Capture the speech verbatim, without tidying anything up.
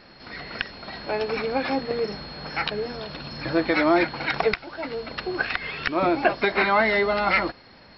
Para seguir bajando, mira. Allá va. Acércate más ahí. Empújalo, empújalo. No, acércate más y ahí van a bajar.